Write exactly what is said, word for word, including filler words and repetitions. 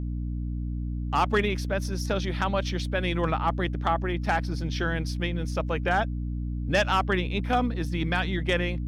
Operating expenses tells you how much you're spending in order to operate the property, taxes, insurance, maintenance, stuff like that. Net operating income is the amount you're getting